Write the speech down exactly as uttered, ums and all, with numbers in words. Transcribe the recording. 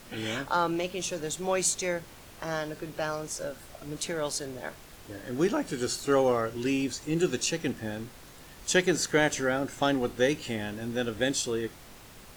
Yeah. Um, making sure there's moisture and a good balance of materials in there. Yeah, and we like to just throw our leaves into the chicken pen. Chickens scratch around, find what they can, and then eventually